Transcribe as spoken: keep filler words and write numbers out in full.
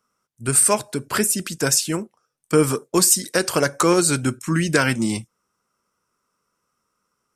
De fortes précipitations peuvent aussi être la cause de pluies d'araignées.